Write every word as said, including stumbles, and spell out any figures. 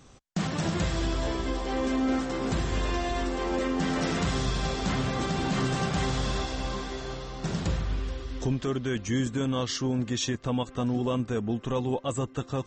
Кумтөрдө жүздөн ашуун киши тамактанууланды. Бул тууралуу Азаттыкка